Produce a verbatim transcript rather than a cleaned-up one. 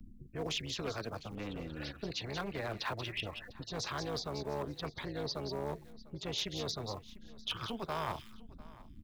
백오십이 석을 가져갔단 말이에요. 근데 재미난 게 한번 잡으십시오. 이천사 년 선거, 이천팔 년 선거, 이천십이 년 선거 전부 다